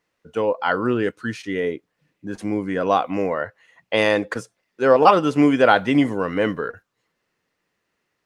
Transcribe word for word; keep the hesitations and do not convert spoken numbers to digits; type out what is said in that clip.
adult, I really appreciate this movie a lot more. And because there are a lot of this movie that I didn't even remember.